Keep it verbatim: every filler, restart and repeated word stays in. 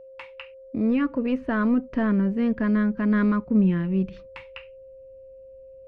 nnya ku bisaamu ttaano zenkanankana amakumi abiri.